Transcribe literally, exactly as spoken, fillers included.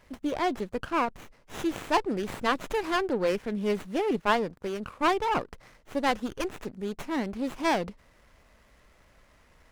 At the edge of the copse she suddenly snatched her hand away from his very violently and cried out, so that he instantly turned his head.